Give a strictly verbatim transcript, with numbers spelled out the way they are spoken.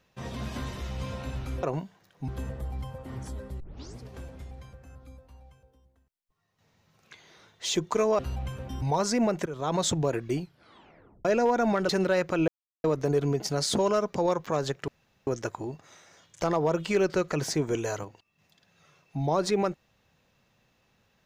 శుక్రవారం మాజీ మంత్రి రామసుబ్బారెడ్డి మైలవరం మండల చంద్రాయపల్లి వద్ద నిర్మించిన సోలార్ పవర్ ప్రాజెక్టు వద్దకు తన వర్గీయులతో కలిసి వెళ్లారు. మాజీ మంత్రి